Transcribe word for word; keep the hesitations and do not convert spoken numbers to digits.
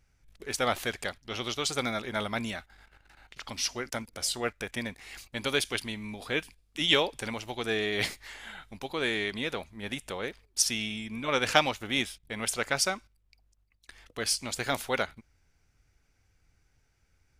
está más cerca. Los otros dos están en, en Alemania. Con suerte, tanta suerte tienen. Entonces, pues mi mujer y yo tenemos un poco de un poco de miedo, miedito, ¿eh? Si no le dejamos vivir en nuestra casa, pues nos dejan fuera.